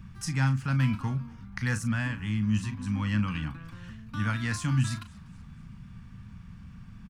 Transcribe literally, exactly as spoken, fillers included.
tzigane, flamenco, klezmer et musique du Moyen-Orient. Les variations musicales